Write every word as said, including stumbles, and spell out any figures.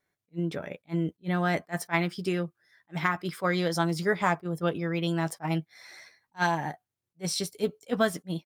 enjoy. And you know what? That's fine if you do. I'm happy for you as long as you're happy with what you're reading, that's fine. Uh, this just it it wasn't me.